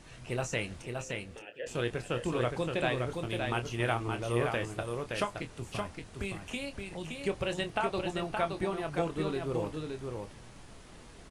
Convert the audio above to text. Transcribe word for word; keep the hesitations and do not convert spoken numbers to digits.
che la senti, che la senti. Adesso le persone, tu lo racconterai, lo racconterai, immagineranno nella loro testa, loro testa ciò che tu fai, che tu perché, perché ti ho presentato come un campione a bordo delle due ruote.